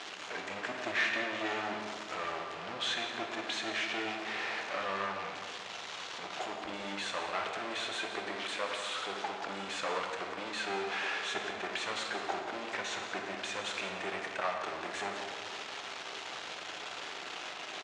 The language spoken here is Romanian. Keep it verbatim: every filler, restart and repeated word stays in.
Pentru că știu, nu se pedepsește copiii sau ar trebui să se pedepsească copiii sau ar trebui să se pedepsească copiii ca să pedepsească indirect tatăl, de exemplu.